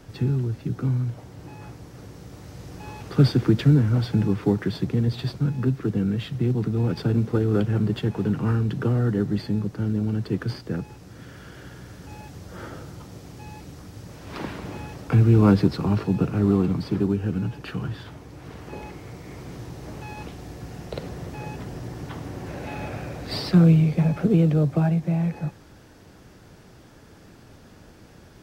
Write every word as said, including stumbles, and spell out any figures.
Too, with you gone. Plus, if we turn the house into a fortress again, it's just not good for them. They should be able to go outside and play without having to check with an armed guard every single time they want to take a step. I realize it's awful, but I really don't see that we have another choice. So you're gonna put me into a body bag, or...